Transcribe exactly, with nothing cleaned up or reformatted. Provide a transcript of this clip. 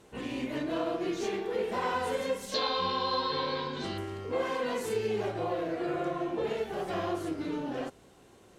Even though the chimney has its charms, when I see a boy or girl with a thousand blue